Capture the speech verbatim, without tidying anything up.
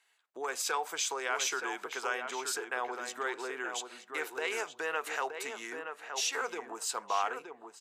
Boy, selfishly, I sure do, because I enjoy sitting down with these great leaders. If they have been of help to you, share them with somebody.